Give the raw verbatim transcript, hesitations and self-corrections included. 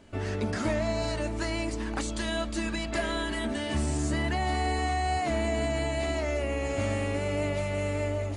And greater things are still to be done in this city.